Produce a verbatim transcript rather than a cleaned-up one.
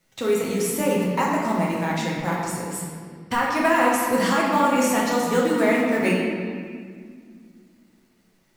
Toys that use safe, ethical manufacturing practices. Pack your bags with high-quality essentials you'll be wearing for vacation.